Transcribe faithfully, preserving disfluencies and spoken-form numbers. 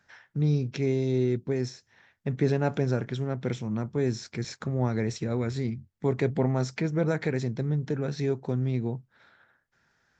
ni que pues empiecen a pensar que es una persona pues que es como agresiva o así, porque por más que es verdad que recientemente lo ha sido conmigo,